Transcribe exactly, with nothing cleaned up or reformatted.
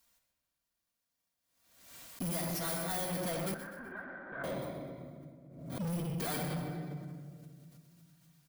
Yes, I, I understand.